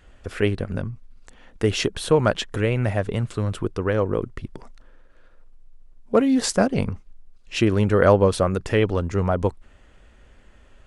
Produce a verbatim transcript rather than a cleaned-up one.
The freight on them. They ship so much grain they have influence with the railroad people. What are you studying? She leaned her elbows on the table and drew my book.